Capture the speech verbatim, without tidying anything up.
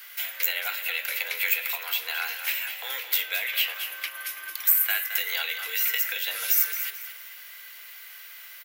Vous allez voir que les Pokémon que je vais prendre en général ont du bulk, savent tenir les coups, c'est ce que j'aime aussi.